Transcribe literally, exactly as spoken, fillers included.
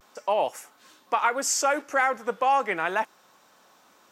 off. But I was so proud of the bargain, I left